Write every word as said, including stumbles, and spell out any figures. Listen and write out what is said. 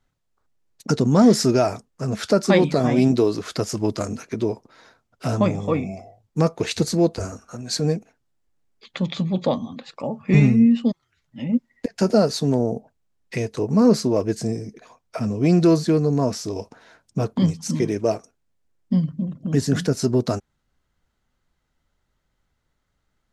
あと、マウスが、あの、二つはい、ボタン、はい。Windows 二つボタンだけど、あはい、はい。の、Mac 一つボタンなんですよね。一つボタンなんですか？うん。へえ、そうなんですね。でただ、その、えっと、マウスは別に、あの、Windows 用のマウスを う Mac にん、うん、つければ、うん、うん、うん。別にうん。二つボタン